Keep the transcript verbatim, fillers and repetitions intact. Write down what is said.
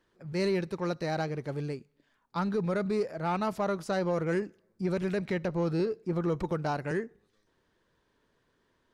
வேலை எடுத்துக்கொள்ள தயாராக இருக்கவில்லை. அங்கு முரப்பி ராணா ஃபாரூக் சாஹிப் அவர்கள் இவர்களிடம் கேட்டபோது இவர்கள் ஒப்புக்கொண்டார்கள்.